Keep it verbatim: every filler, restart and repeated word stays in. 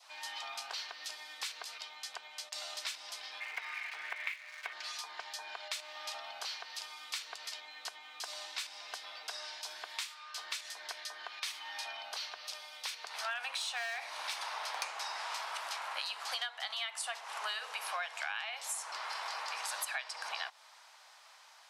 Make sure that you clean up any extra glue before it dries, because it's hard to clean up.